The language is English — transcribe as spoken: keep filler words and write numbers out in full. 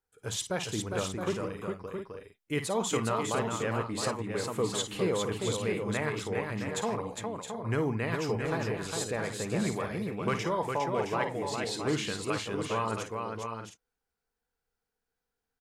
especially, especially when done quickly. quickly. quickly. It's also it's not also likely to ever be something where folks killed if it was made natural and eternal. No natural planet is a static thing anyway, but you're far more likely to see solutions like the Lagrange